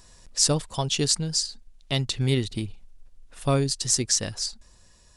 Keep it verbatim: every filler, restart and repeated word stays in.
self-consciousness, and timidity, foes to success.